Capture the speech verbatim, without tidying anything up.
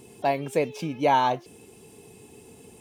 แต่งเสร็จฉีดยา